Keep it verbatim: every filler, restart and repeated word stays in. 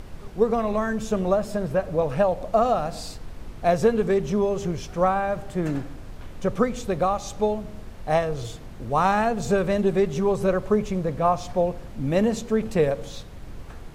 We're going to learn some lessons that will help us as individuals who strive to, to preach the gospel, as wives of individuals that are preaching the gospel, ministry tips